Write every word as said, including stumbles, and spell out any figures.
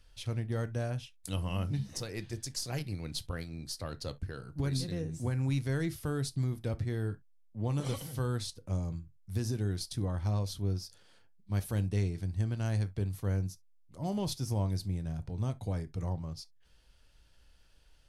hundred yard dash. Uh-huh. So it, it's exciting when spring starts up here. When, it is. When we very first moved up here, one of the first um, visitors to our house was my friend Dave, and him and I have been friends almost as long as me and Apple. Not quite, but almost.